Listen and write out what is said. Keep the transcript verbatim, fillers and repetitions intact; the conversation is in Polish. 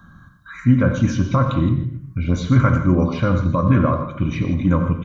Chwila ciszy takiej, że słychać było chrzęst badyla, który się uginał pod